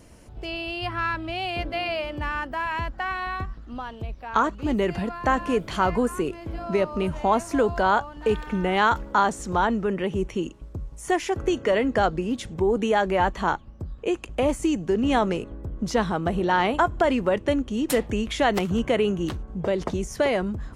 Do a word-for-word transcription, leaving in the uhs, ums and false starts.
हमें देना दाता मन का। आत्मनिर्भरता के धागों से वे अपने हौसलों का एक नया आसमान बुन रही थी। सशक्तिकरण का बीज बो दिया गया था, एक ऐसी दुनिया में जहां महिलाएं अब परिवर्तन की प्रतीक्षा नहीं करेंगी, बल्कि स्वयं